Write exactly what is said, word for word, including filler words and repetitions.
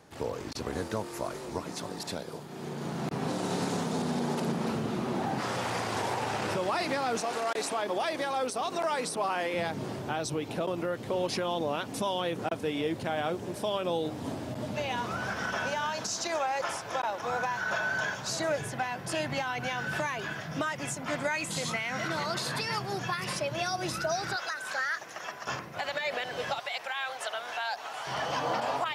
Boys are in a dogfight right on his tail. The wave yellows on the raceway, the wave yellows on the raceway as we come under a caution on lap five of the U K Open final. Here, behind Stewart, well, we're about, Stewart's about two behind Jan Frey. Might be some good racing now. No, Stewart will pass him, he always told up last lap. At the moment, we've got a bit of grounds on him, but quite